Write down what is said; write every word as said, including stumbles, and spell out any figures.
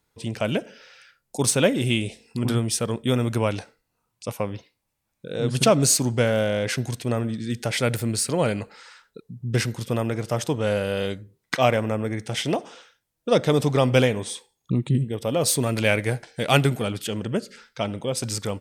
ፕሮቲን ካለ ቁርስ ላይ ይሄ ምንድነው የሚሰራው የሆነ ምግብ አለ ጸፋቢ ብቻ ምስሩ በሽንኩርት ምናምን ይታሽና ድፍ ምስሩ ማለት ነው በሽንኩርት ምናምን ነገር ታሽቶ በቃሪያ ምናምን ነገር ይታሽና በጣም ከመቶ ግራም በላይ ነው እሱ ኦኬ ገብታላ እሱን አንድ ላይ አድርገህ አንድ እንቁላል ብትጨምርበት ከአንድ እንቁላል ስድስት ግራም